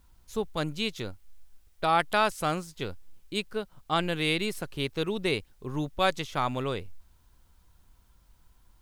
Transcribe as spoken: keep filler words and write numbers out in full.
सौ पंजी च, टाटा सन्स च इक आनरेरी सखेत्तरू दे रूपा च शामल होए।